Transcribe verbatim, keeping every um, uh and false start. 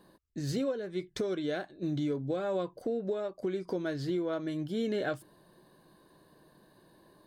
Ziwa la Victoria ndiyo bwawa kubwa kuliko maziwa mengine Afrika.